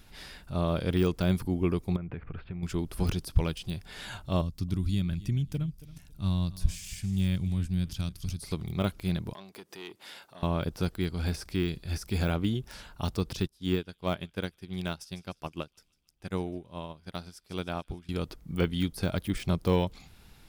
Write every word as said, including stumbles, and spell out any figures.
real time v Google dokumentech prostě můžou tvořit společně. To druhý je Mentimeter, což mě umožňuje třeba tvořit slovní mraky nebo ankety. Je to takový jako hezky, hezky hravý. A to třetí je taková interaktivní nástěnka Padlet, kterou, která se skvěle dá používat ve výuce, ať už na to,